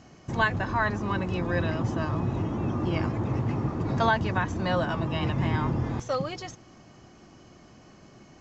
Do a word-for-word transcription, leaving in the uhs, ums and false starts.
It's like the hardest one to get rid of, so yeah. I feel like if I smell it, I'm gonna gain a pound. So we just